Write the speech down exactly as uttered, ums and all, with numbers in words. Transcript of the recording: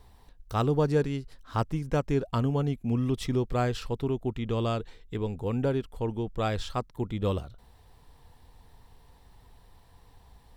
কালোবাজারে হাতির দাঁতের আনুমানিক মূল্য ছিল প্রায় সতেরো কোটি ডলার এবং গন্ডারের খড়্গ প্রায় সাত কোটি ডলার।